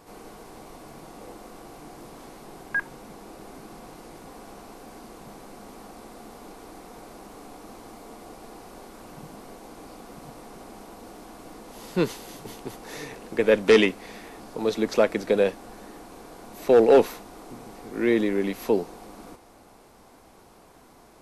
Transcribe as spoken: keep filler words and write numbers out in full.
Look at that belly. Almost looks like it's gonna fall off. Really, really full.